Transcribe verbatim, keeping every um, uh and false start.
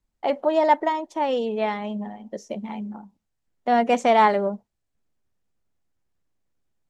Hay pollo a la plancha y ya, ay no, entonces, ay no. Tengo que hacer algo.